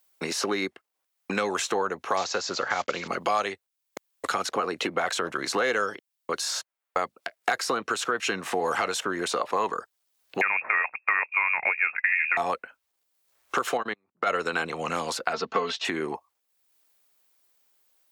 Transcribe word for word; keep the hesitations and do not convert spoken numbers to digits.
any sleep. No restorative processes are happening in my body. Consequently, two back surgeries later, it's an excellent prescription for how to screw yourself over. Out performing better than anyone else as opposed to